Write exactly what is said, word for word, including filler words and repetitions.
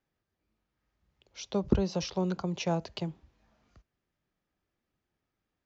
что произошло на камчатке